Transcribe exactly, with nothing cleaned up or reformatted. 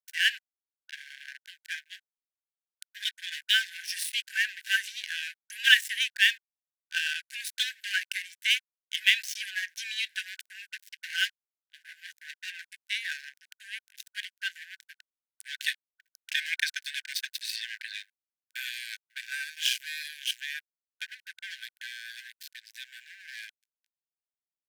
Je suis quand même ravi, euh, pour moi la série est quand même euh, constante dans la qualité, et même si on a dix minutes de rencontre par-ci par-là, euh, moi ça m'a pas affecté, euh, j'ai trouvé que je trouvais les places vraiment très bien. Ok. Clément, qu'est-ce que t'en as pensé de ce sixième épisode? euh, ben, euh, Je vais, je vais être d'accord avec, euh, avec ce que disait Manon.